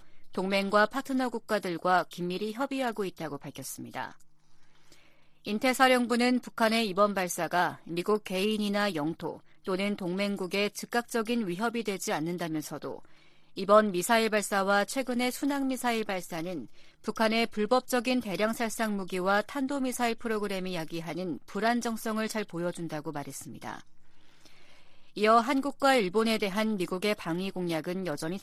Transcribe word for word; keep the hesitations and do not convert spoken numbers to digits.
동맹과 파트너 국가들과 긴밀히 협의하고 있다고 밝혔습니다. 인태사령부는 북한의 이번 발사가 미국 개인이나 영토 또는 동맹국에 즉각적인 위협이 되지 않는다면서도 이번 미사일 발사와 최근의 순항미사일 발사는 북한의 불법적인 대량 살상 무기와 탄도미사일 프로그램이 야기하는 불안정성을 잘 보여준다고 말했습니다. 이어 한국과 일본에 대한 미국의 방위 공약은 여전히